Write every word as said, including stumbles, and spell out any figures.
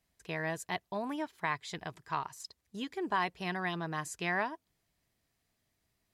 mascaras at only a fraction of the cost. You can buy Panorama Mascara